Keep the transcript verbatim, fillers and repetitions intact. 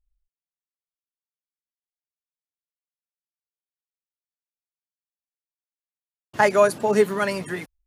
Hey guys, Paul here for Running Injury